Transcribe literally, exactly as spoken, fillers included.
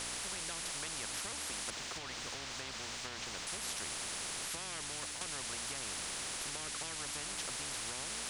Probably not many a trophy, but according to Old Mabel's version of history, far more honorably gained, to mark our revenge of these wrongs